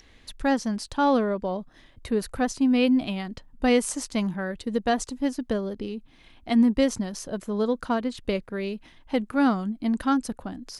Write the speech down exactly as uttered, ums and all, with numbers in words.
his presence tolerable to his crusty maiden aunt by assisting her to the best of his ability, and the business of the little cottage bakery had grown in consequence.